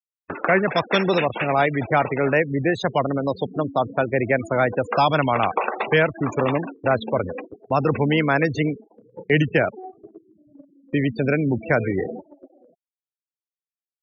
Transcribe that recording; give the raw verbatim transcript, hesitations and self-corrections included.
കഴിഞ്ഞ പത്തൊൻപത് വർഷങ്ങളായി വിദ്യാർത്ഥികളുടെ വിദേശ പഠനം എന്ന സ്വപ്നം സാക്ഷാത്കരിക്കാൻ സഹായിച്ച സ്ഥാപനമാണ് ഫെയർ ഫ്യൂച്ചർ എന്നും രാജ് പറഞ്ഞു. Mathrubhumi managing editor P V ചന്ദ്രൻ മുഖ്യാതിഥിയായി.